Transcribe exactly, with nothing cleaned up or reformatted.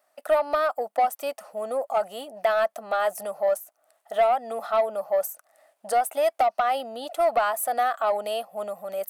कार्यक्रममा उपस्थित हुनुअघि दाँत माझ्नुहोस् र नुहाउनुहोस्, जसले तपाईँ मिठो वासना आउने हुनुहुनेछ।